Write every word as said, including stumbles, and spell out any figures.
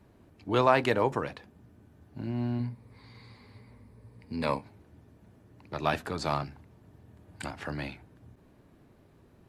Will I get over it? Mm, no. But life goes on. Not for me.